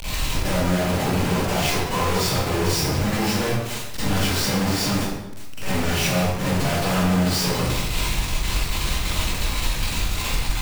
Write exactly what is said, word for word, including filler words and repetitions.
elméletásokkal össze-össze megkezdve, mások szerint viszont egymással egyáltalán nem összeköt.